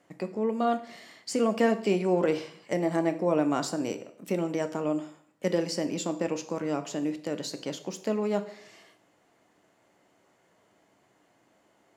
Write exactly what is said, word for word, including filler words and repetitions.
näkökulmaan. Silloin käytiin juuri ennen hänen kuolemaansa niin Finlandia-talon edellisen ison peruskorjauksen yhteydessä keskusteluja.